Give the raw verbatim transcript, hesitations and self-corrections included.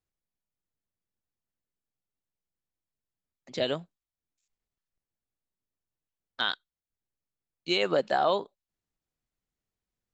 चलो। हाँ, ये बताओ